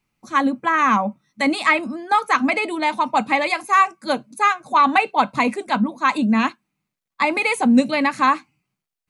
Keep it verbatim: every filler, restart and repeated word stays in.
ลูกค้าหรือเปล่าแต่นี่ไอ้นอกจากไม่ได้ดูแลความปลอดภัยแล้วยังสร้างเกิดสร้างความไม่ปลอดภัยขึ้นกับลูกค้าอีกนะไอ้ไม่ได้สำนึกเลยนะคะ